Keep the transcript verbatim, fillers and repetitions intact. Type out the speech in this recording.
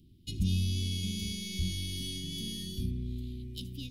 If